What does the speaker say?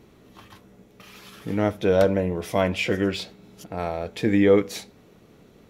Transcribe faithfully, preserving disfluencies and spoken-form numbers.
You don't have to add many refined sugars uh, to the oats.